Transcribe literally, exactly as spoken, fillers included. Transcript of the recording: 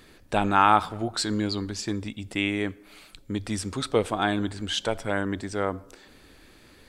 danach wuchs in mir so ein bisschen die Idee, mit diesem Fußballverein, mit diesem Stadtteil, mit dieser